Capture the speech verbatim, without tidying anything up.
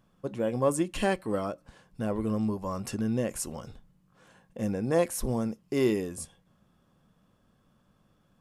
with Dragon Ball Z Kakarot. Now we're going to move on to the next one. And the next one is